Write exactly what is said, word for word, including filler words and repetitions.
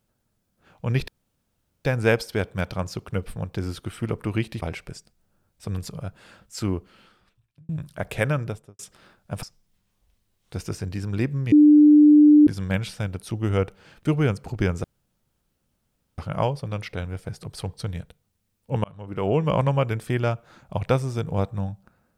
Und nicht deinen Selbstwert mehr dran zu knüpfen und dieses Gefühl, ob du richtig falsch bist, sondern zu, äh, zu erkennen, dass das einfach, dass das in diesem Leben, in diesem Menschsein dazugehört. Wir probieren, probieren Sachen aus und dann stellen wir fest, ob es funktioniert. Und manchmal wiederholen wir auch nochmal den Fehler. Auch das ist in Ordnung.